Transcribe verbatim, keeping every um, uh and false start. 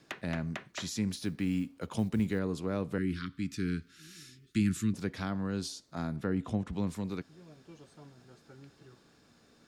Um, she seems to be a company girl as well, very happy to be in front of the cameras and very comfortable in front of the